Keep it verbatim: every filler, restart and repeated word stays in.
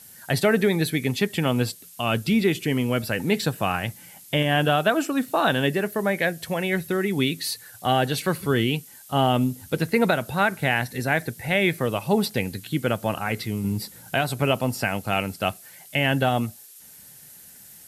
I started doing This Week in Chiptune on this uh, D J streaming website, Mixify, and uh, that was really fun. And I did it for like twenty or thirty weeks uh, just for free. Um, but the thing about a podcast is I have to pay for the hosting to keep it up on iTunes. I also put it up on SoundCloud and stuff. And um,